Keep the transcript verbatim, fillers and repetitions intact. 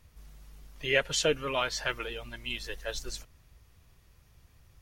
The episode relies heavily on the music as this